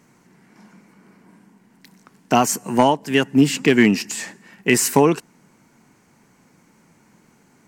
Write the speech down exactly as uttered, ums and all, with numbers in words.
Das Wort wird nicht gewünscht. Es folgt